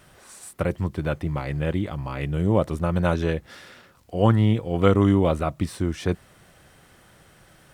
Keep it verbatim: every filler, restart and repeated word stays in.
stretnú teda tí minery a minujú a to znamená, že oni overujú a zapisujú všetko